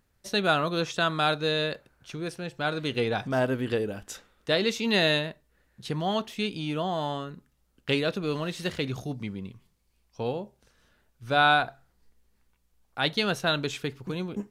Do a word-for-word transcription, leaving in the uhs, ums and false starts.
اسم برنامه گذاشتم مرد چی بود اسمش؟ مرد بی غیرت. مرد بی غیرت. دلیلش اینه که ما توی ایران غیرت رو به عنوان چیز خیلی خوب میبینیم. خب و اگه مثلا بهش فکر بکنیم